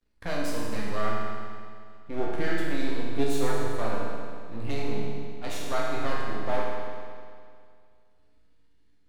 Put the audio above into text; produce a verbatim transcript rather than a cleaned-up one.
Come, said Nimrod. He will appear to me in good sort of fellow, and hang me. I should likely help you about